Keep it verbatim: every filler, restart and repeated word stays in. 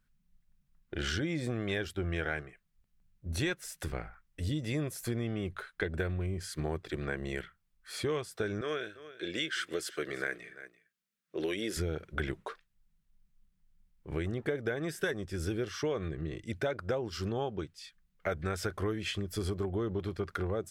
Жизнь между мирами. Детство — единственный миг, когда мы смотрим на мир. Все остальное — лишь воспоминания. Луиза Глюк. Вы никогда не станете завершенными, и так должно быть. Одна сокровищница за другой будут открываться